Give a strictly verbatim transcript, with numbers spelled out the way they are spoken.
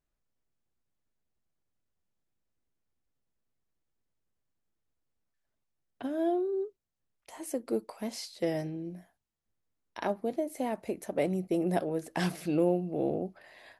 Um, that's a good question. I wouldn't say I picked up anything that was abnormal.